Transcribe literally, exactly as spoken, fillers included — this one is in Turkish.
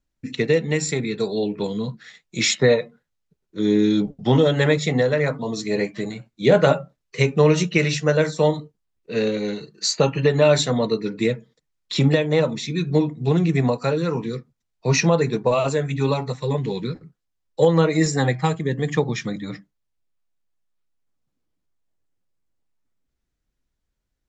ülkede ne seviyede olduğunu, işte e, bunu önlemek için neler yapmamız gerektiğini ya da teknolojik gelişmeler son e, statüde ne aşamadadır diye kimler ne yapmış gibi bu- bunun gibi makaleler oluyor. Hoşuma da gidiyor. Bazen videolarda falan da oluyor. Onları izlemek, takip etmek çok hoşuma gidiyor.